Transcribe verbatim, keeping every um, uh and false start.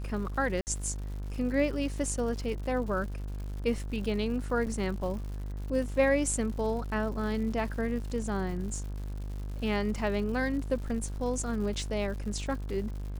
become artists can greatly facilitate their work if beginning, for example, with very simple outline decorative designs, and having learned the principles on which they are constructed,